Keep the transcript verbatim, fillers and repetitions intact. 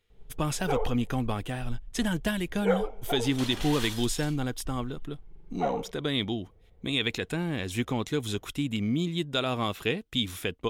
Vous pensez à votre premier compte bancaire, là. Tu sais, dans le temps à l'école, là, vous faisiez vos dépôts avec vos scènes dans la petite enveloppe, là. Mmh, c'était bien beau. Mais avec le temps, ce vieux compte-là vous a coûté des milliers de dollars en frais, puis vous faites pas